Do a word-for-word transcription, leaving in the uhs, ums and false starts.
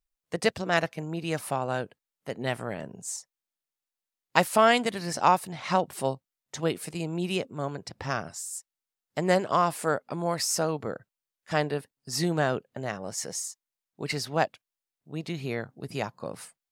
the diplomatic and media fallout that never ends. I find that it is often helpful to wait for the immediate moment to pass, and then offer a more sober kind of zoom-out analysis, which is what we do here with Yaakov.